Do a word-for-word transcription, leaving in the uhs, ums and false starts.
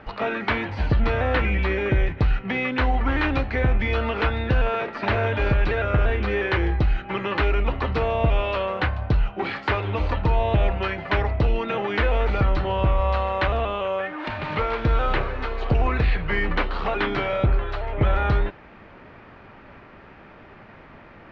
قلبي تسمايلي بيني وبينك هادي نغناتها ليالي من غير القدر وحتى الأخبار ما يفرقونا ويا العمار. بلا تقول حبيبك خلاك